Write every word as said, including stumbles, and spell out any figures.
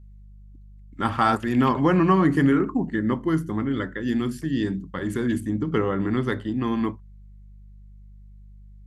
Ajá, sí, no, bueno, no, en general como que no puedes tomar en la calle, no sé si en tu país es distinto, pero al menos aquí no, no